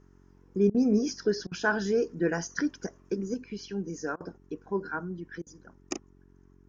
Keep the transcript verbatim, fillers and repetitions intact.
Les ministres sont chargés de la stricte exécution des ordres et programmes du président.